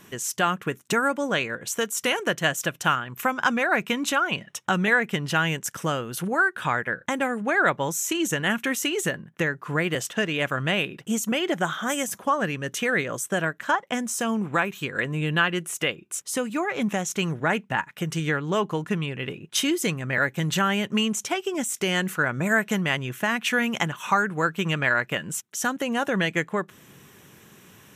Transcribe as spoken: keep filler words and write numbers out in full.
is stocked with durable layers that stand the test of time from American Giant. American Giant's clothes work harder and are wearable season after season. Their greatest hoodie ever made is made of the highest quality materials that are cut and sewn right here in the United States. So you're investing right back into your local community. Choosing American Giant means taking a stand for American manufacturing and hardworking Americans, something other megacorp